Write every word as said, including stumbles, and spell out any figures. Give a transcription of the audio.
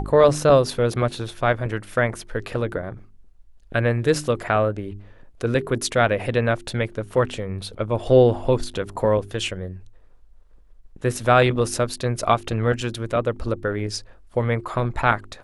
Coral sells for as much as five hundred francs per kilogram, and in this locality, the liquid strata hid enough to make the fortunes of a whole host of coral fishermen. This valuable substance often merges with other polypores, forming compact,